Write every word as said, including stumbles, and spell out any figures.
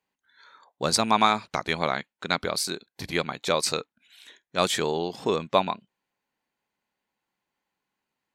晚上妈妈打电话来跟他表示弟弟要买轿车，要求慧文帮忙。